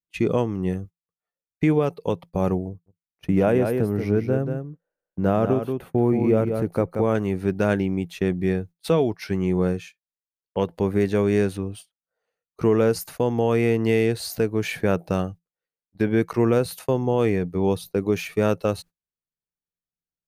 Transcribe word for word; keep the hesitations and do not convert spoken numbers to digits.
ci o mnie. Piłat odparł: czy ja, ja jestem, jestem Żydem? Żydem? Naród, Naród twój i arcykapłani wydali mi ciebie. Co uczyniłeś? Odpowiedział Jezus: królestwo moje nie jest z tego świata. Gdyby królestwo moje było z tego świata,